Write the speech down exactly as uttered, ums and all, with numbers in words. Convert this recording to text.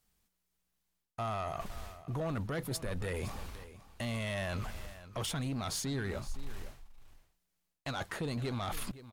uh, going to breakfast that day, and I was trying to eat my cereal, and I couldn't get my